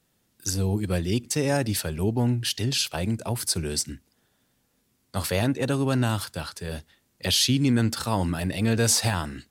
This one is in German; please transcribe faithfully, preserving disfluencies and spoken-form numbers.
So überlegte er, die Verlobung stillschweigend aufzulösen. Noch während er darüber nachdachte, erschien ihm im Traum ein Engel des Herrn